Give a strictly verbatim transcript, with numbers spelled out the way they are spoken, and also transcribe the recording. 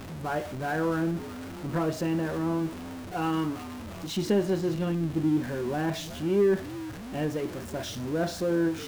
Viren. I'm probably saying that wrong. Um, she says this is going to be her last year as a professional wrestler. She